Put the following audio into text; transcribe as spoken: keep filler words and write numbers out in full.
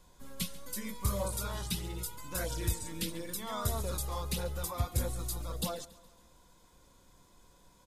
Ты просто жди, даже если не вернется, то от этого придется туда плачь.